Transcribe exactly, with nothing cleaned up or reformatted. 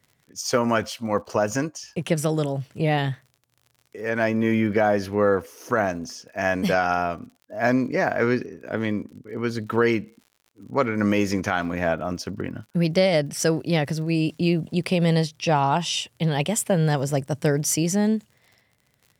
so much more pleasant. It gives a little, yeah. And I knew you guys were friends, and um, and yeah, it was. I mean, it was a great. What an amazing time we had on Sabrina. We did. So yeah, because we you you came in as Josh, and I guess then that was like the third season.